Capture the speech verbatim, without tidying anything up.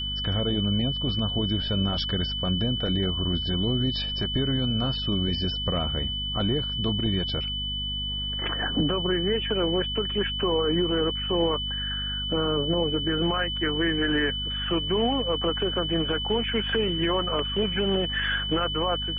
З району Менску знаходзіўся наш корэспандэнт Олег Груздзіловіч. Цяпер ён на сувязі з Прагай. Олег, добрый вечер. Добрый вечер. Вот только что Юрия Рябцова знову без майки вывели в суду. Процесс над ним закончился, и он осудженный на двадцать